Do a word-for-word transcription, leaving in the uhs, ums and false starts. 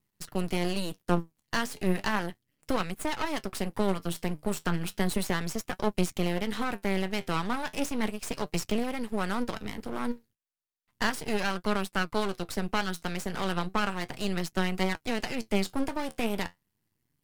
Kuntien liitto S Y L tuomitsee ajatuksen koulutusten kustannusten sysäämisestä opiskelijoiden harteille vetoamalla esimerkiksi opiskelijoiden huonoon toimeentuloon. S Y L korostaa koulutuksen panostamisen olevan parhaita investointeja, joita yhteiskunta voi tehdä